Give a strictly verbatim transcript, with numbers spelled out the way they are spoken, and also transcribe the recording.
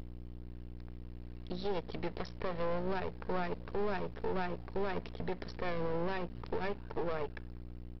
Я тебе поставила лайк, лайк, лайк, лайк, лайк, тебе поставила лайк, лайк, лайк.